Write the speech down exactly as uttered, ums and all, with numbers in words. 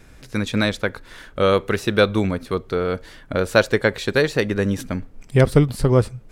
Ты начинаешь так э, про себя думать. Вот, э, Саш, ты как считаешь себя гедонистом? Я абсолютно согласен.